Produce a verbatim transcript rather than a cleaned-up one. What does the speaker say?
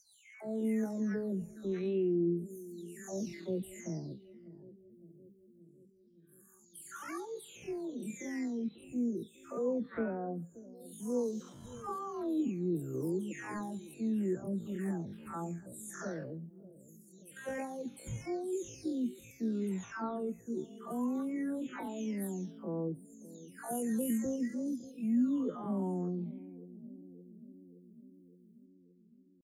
Number three, Africa. Oprah will call you after you open up off of her. But I can't teach you how to own the financials of the business you own.